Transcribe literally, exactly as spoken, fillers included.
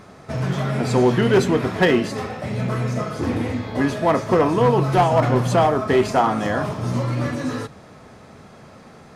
And so we'll do this with the paste. We just want to put a little dollop of solder paste on there.